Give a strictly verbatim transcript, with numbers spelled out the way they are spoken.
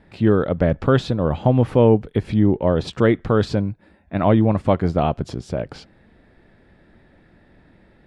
you're a bad person or a homophobe if you are a straight person and all you want to fuck is the opposite sex.